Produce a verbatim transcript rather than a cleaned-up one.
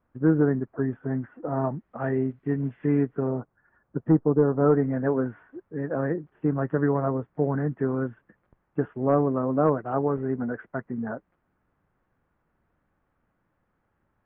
visiting the precincts, um, I didn't see the the people there voting, and it was it, it seemed like everyone I was pulling into was just low, low, low, and I wasn't even expecting that.